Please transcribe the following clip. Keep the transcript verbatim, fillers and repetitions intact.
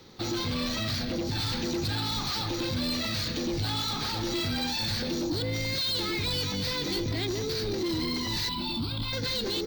உன்னை அழைத்தது கண்